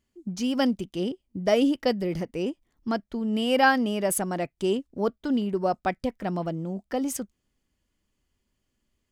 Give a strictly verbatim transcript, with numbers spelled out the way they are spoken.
ಜೀವಂತಿಕೆ, ದೈಹಿಕ ದೃಢತೆ ಮತ್ತು ನೇರಾ-ನೇರ ಸಮರಕ್ಕೆ ಒತ್ತು ನೀಡುವ ಪಠ್ಯಕ್ರಮವನ್ನು ಕಲಿಸು